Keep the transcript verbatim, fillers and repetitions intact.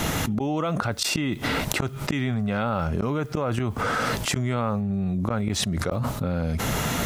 뭐랑 같이 곁들이느냐, 이게 또 아주 중요한 거 아니겠습니까? 네.